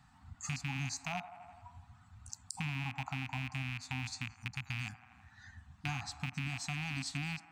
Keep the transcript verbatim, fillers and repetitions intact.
Facebook ya está, ini merupakan konten solusi untuk kalian. Nah, seperti biasanya di sini